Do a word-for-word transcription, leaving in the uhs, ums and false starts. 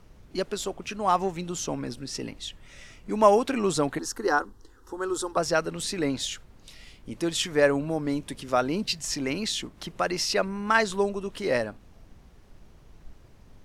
E a pessoa continuava ouvindo o som mesmo em silêncio. E uma outra ilusão que eles criaram foi uma ilusão baseada no silêncio. Então eles tiveram um momento equivalente de silêncio que parecia mais longo do que era.